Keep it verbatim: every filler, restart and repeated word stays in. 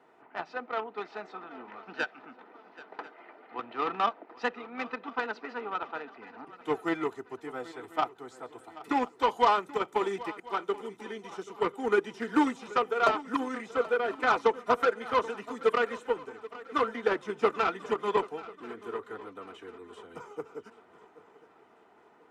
Ha sempre avuto il senso dell'umore. Già. Buongiorno. Senti, mentre tu fai la spesa io vado a fare il pieno. Tutto quello che poteva essere fatto è stato fatto. Tutto quanto è politica. Quando punti l'indice su qualcuno e dici lui ci salverà, lui risolverà il caso, affermi cose di cui dovrai rispondere. Non li leggi i giornali il giorno dopo? Diventerò carne da macello, lo sai.